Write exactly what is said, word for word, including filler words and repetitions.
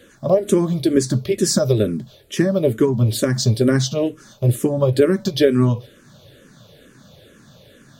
And I'm talking to Mister Peter Sutherland, Chairman of Goldman Sachs International and former Director General